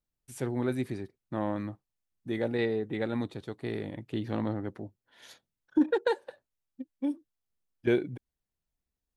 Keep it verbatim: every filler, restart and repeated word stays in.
Ser jungla es difícil. No, no. Dígale, dígale al muchacho que, que hizo lo mejor que pudo. Yo-